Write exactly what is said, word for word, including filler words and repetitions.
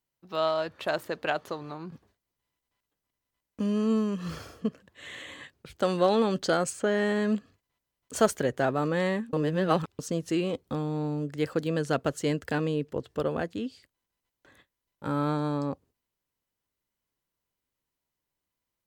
v čase pracovnom? Mm, v tom voľnom čase sa stretávame. My sme v nemocnici, kde chodíme za pacientkami podporovať ich. A